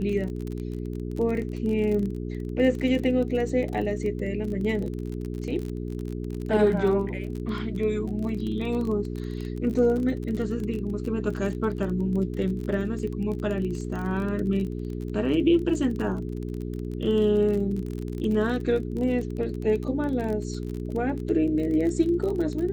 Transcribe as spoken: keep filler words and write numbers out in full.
salida, porque pues es que yo tengo clase a las siete de la mañana, ¿sí? Pero Ajá, yo, ok. yo vivo muy lejos, entonces, me- entonces digamos que me toca despertarme muy temprano, así como para alistarme, para ir bien presentada. Eh, y nada, creo que me desperté como a las cuatro y media, cinco más o menos.